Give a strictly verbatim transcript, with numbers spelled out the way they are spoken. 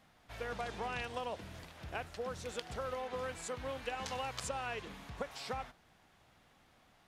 There by Brian Little. That forces a turnover and some room down the left side. Quick shot.